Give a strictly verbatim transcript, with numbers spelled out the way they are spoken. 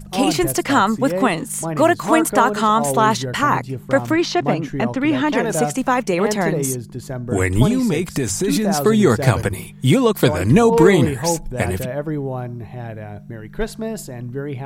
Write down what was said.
Vacations to come with Quince. Go to quince.com slash pack for free shipping and three sixty-five day returns. When you make decisions for your company, you look for the no-brainers. And if everyone had a Merry Christmas and very happy